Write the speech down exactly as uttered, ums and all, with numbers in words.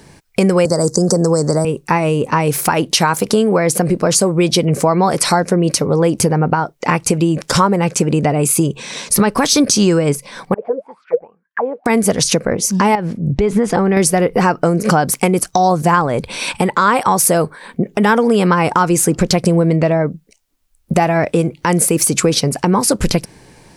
in the way that I think, in the way that I, I, I fight trafficking, whereas some people are so rigid and formal, it's hard for me to relate to them about activity, common activity that I see. So my question to you is, when it comes to stripping, I have friends that are strippers. Mm-hmm. I have business owners that have owned clubs, and it's all valid. And I also, not only am I obviously protecting women that are that are in unsafe situations, I'm also protecting